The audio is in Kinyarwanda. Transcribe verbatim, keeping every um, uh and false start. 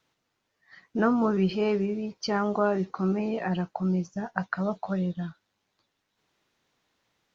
no mu bihe bibi cyangwa bikomeye arakomeza akabakorera